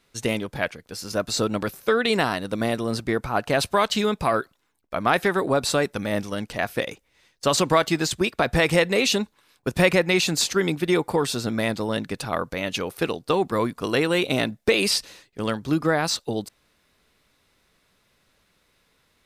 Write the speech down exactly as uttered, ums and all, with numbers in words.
This is Daniel Patrick. This is episode number thirty-nine of the Mandolins of Beer podcast, brought to you in part by my favorite website, The Mandolin Cafe. It's also brought to you this week by Peghead Nation. With Peghead Nation's streaming video courses in mandolin, guitar, banjo, fiddle, dobro, ukulele, and bass, you'll learn bluegrass, old